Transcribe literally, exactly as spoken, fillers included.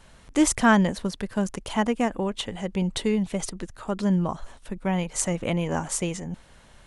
This kindness was because the Kattegat orchard had been too infested with codlin moth for Granny to save any last season.